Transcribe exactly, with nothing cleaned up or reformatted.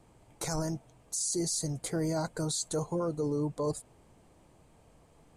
Kalentzis and Kyriakos Dohoroglou both